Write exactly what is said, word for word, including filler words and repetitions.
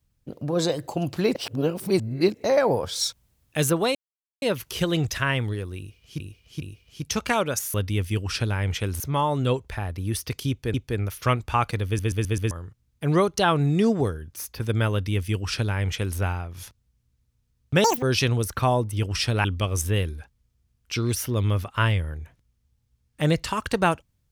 was a complete chaos. As a way of killing time, really, he he he took out a sliddy of Yerushalayim shel small notepad he used to keep in, keep in the front pocket of his his, his, his, his arm, and wrote down new words to the melody of Yerushalayim shel Zav. The main version was called Yerushalayim Barzel, Jerusalem of Iron, and it talked about